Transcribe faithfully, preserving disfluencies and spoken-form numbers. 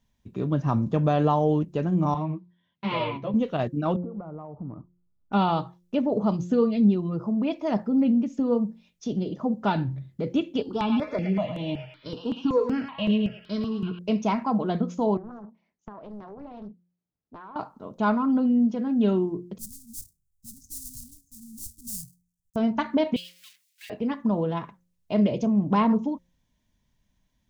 Kiểu mình hầm trong ba lâu cho nó ngon. Rồi À, tốt nhất là nấu trước ba lâu không ạ? ờ, cái vụ hầm xương nha, nhiều người không biết, thế là cứ ninh cái xương. Chị nghĩ không cần, để tiết kiệm ga nhất là như vậy nè. Ờ, cái xương á, em em em tráng qua một lần nước sôi đúng không? Sau em nấu lên, đó, cho nó ninh cho nó nhừ, xong em tắt bếp đi, đậy cái nắp nồi lại, em để trong ba mươi phút.